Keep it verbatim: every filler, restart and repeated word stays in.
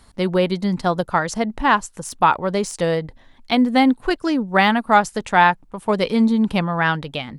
They waited until the cars had passed the spot where they stood, and then quickly ran across the track before the engine came around again.